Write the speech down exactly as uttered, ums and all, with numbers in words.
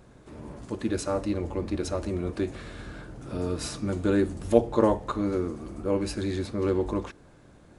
Po té desáté nebo kolem té desáté minuty jsme byli o krok, dalo by se říct, že jsme byli o krok